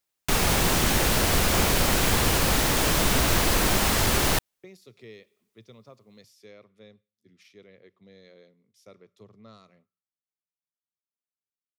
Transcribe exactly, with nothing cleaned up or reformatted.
Penso che avete notato come serve riuscire e come, ehm, serve tornare